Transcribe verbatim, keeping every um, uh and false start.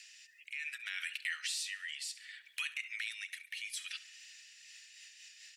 and the Mavic Air series, but it mainly competes with